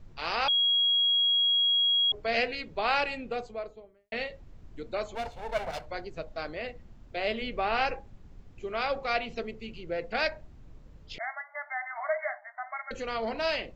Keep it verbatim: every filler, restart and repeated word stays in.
आप पहली बार इन दस वर्षों में, जो दस वर्ष हो गए भाजपा की सत्ता में, पहली बार चुनाव कार्य समिति की बैठक छह महीने पहले हो रही है। सितंबर में चुनाव होना है।